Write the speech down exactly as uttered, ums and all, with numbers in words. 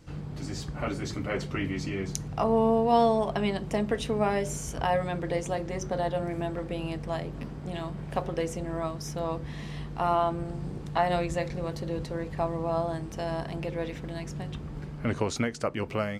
Does this, how does this compare to previous years? Oh, well, I mean, temperature-wise, I remember days like this, but I don't remember being it like, you know, a couple of days in a row. So um, I know exactly what to do to recover well and, uh, and get ready for the next match. And of course, next up you're playing